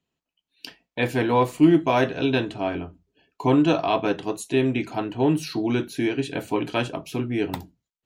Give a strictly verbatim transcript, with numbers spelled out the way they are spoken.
Er verlor früh beide Elternteile, konnte aber trotzdem die Kantonsschule Zürich erfolgreich absolvieren.